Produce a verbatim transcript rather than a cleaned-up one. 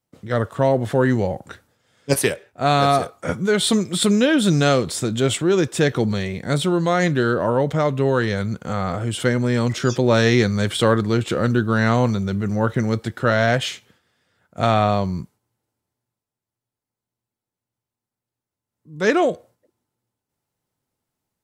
You got to crawl before you walk. That's it. Uh, That's it. There's some, some news and notes that just really tickle me. As a reminder, our old pal Dorian, uh, whose family owned triple A, and they've started Lucha Underground, and they've been working with the Crash. Um, they don't,